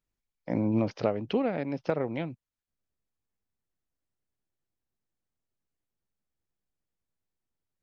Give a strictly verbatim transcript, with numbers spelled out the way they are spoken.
en nuestra aventura, en esta reunión.